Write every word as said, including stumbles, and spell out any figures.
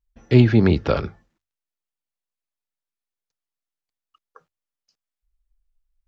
Heavy metal.